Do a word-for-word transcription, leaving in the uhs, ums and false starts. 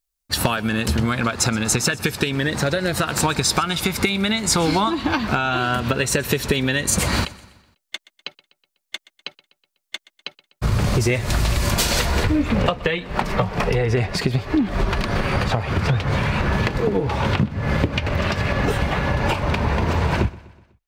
It's five minutes, we've been waiting about ten minutes. They said fifteen minutes. I don't know if that's like a Spanish fifteen minutes or what, uh, but they said fifteen minutes. He's here. Update. Oh, yeah, he's here. Excuse me. Hmm. Sorry. Sorry. Oh.